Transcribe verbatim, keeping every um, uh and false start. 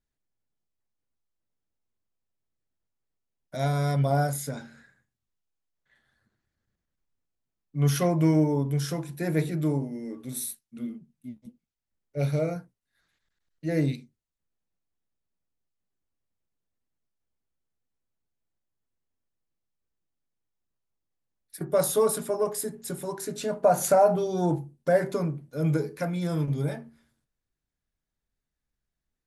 Ah, massa. No show do, do show que teve aqui do, dos, do, do- aham. E aí? Você passou, você falou que você, você falou que você tinha passado perto anda, caminhando, né?